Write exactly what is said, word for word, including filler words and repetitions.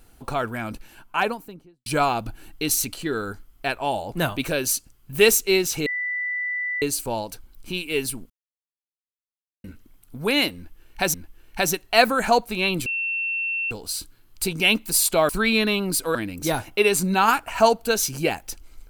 card round. I don't think his job is secure at all. No. Because this is his, his fault. He is... When has, has it ever helped the Angels to yank the start three innings or innings? Yeah. It has not helped us yet.